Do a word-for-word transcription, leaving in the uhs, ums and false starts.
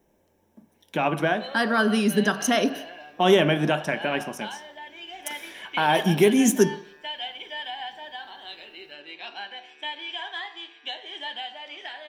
Garbage bag? I'd rather use the duct tape. Oh, yeah, maybe the duct tape. That makes more sense. Uh, you get to use the...